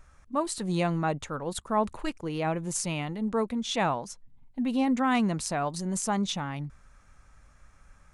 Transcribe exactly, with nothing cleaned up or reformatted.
Most of the young mud turtles crawled quickly out of the sand and broken shells and began drying themselves in the sunshine.